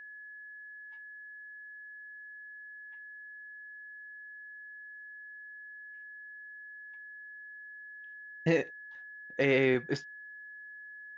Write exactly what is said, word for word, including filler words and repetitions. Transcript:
Eh, eh, es-